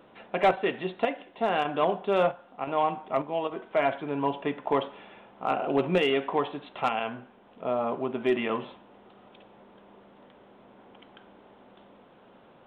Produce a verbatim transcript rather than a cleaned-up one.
like I said, just take your time. Don't, uh, I know I'm, I'm going a little bit faster than most people, of course. Uh, with me, of course, it's time uh, with the videos.